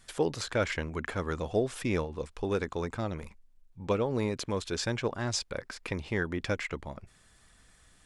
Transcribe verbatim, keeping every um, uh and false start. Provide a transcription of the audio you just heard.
Full discussion would cover the whole field of political economy, but only its most essential aspects can here be touched upon.